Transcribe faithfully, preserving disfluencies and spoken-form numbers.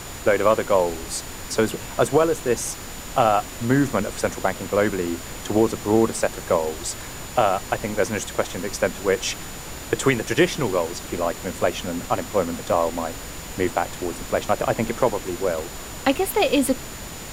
a load of other goals. So as, as well as this uh, movement of central banking globally towards a broader set of goals, uh, I think there's an interesting question of the extent to which, between the traditional goals, if you like, of inflation and unemployment, the dial might move back towards inflation. I, th- I think it probably will. I guess there is a